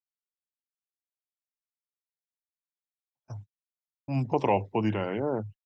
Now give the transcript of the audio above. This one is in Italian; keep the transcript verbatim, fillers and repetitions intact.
Un po' troppo direi, eh.